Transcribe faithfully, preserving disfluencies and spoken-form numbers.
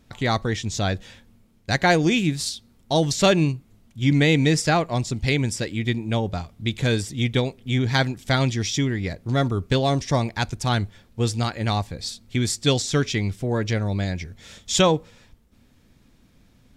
hockey operations side. That guy leaves, all of a sudden you may miss out on some payments that you didn't know about because you don't you haven't found your suitor yet. Remember, Bill Armstrong at the time was not in office. He was still searching for a general manager. So